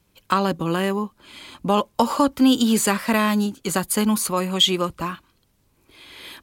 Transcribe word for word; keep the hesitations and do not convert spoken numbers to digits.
alebo lev bol ochotný ich zachrániť za cenu svojho života.